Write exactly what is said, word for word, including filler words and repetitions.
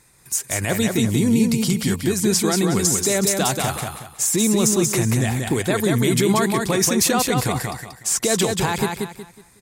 and everything, and everything you need to keep, keep your business running with Stamps dot com. Seamlessly connect with every major marketplace and shopping cart. Schedule packet